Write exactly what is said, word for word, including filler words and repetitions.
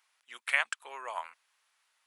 You can't go wrong.